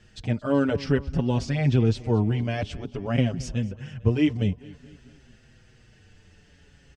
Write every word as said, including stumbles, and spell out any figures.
can earn a trip to Los Angeles for a rematch with the Rams. And believe me,